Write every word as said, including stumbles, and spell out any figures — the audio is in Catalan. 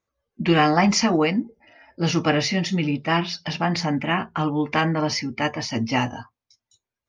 Durant l'any següent, les operacions militars es van centrar al voltant de la ciutat assetjada.